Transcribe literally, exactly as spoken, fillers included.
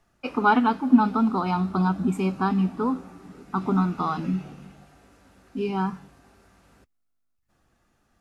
Eh, kemarin aku nonton kok yang Pengabdi Setan itu, aku nonton. Iya,